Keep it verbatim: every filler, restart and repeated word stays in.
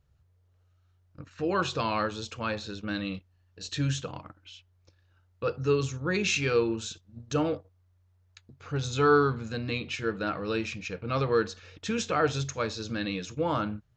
Four stars is twice as many as two stars. But those ratios don't preserve the nature of that relationship. In other words, two stars is twice as many as one,